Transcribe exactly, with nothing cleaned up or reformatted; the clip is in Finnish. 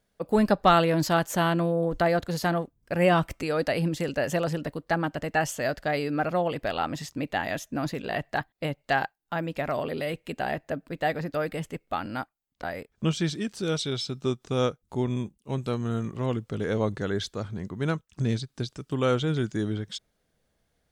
kuinka paljon sä oot saanut, tai ootko sä saanut reaktioita ihmisiltä sellaisilta kuin tämä tai tässä, jotka ei ymmärrä roolipelaamisesta mitään, ja sitten ne on silleen, että, että ai mikä roolileikki, tai että pitääkö sit oikeasti panna. Tai... No siis itse asiassa, tota, kun on tämmöinen roolipeli-evankelista, niin kuin minä, niin sitten sitä tulee jo sensitiiviseksi